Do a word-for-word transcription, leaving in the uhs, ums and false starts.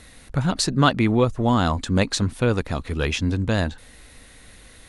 Perhaps it might be worthwhile to make some further calculations in bed.